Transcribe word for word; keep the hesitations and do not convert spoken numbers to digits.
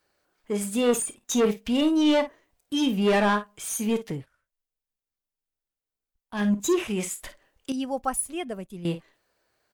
Здесь терпение и вера святых. Антихрист и его последователи